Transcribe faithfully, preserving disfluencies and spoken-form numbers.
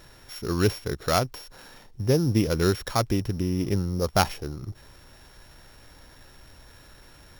aristocrats, then the others copy to be in the fashion.